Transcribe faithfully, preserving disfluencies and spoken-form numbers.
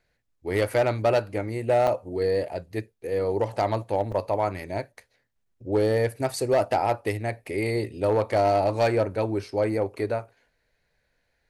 وهي فعلا بلد جميلة، وأديت آه، ورحت عملت عمرة طبعا هناك. وفي نفس الوقت قعدت هناك ايه اللي هو كغير جو شوية وكده.